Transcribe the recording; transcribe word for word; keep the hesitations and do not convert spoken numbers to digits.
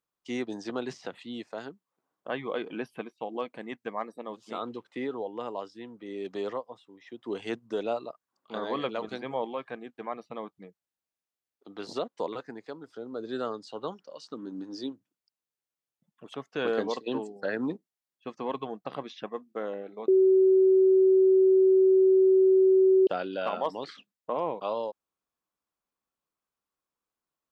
كي بنزيما لسه فيه فاهم. ايوه ايوه لسه لسه والله كان يد معانا سنه لسه واتنين. عنده كتير والله العظيم، بي- بيرقص ويشوت ويهد. لا لا انا بقول لك لو كان بنزيما والله كان يد معانا سنه واتنين بالظبط والله كان يكمل في ريال مدريد. انا انصدمت اصلا من بنزيما، وشفت ما كانش ينفع برضه فاهمني. شفت برضه منتخب الشباب آه، اللي هو بتاع بتاع ال- مصر مصر اه اه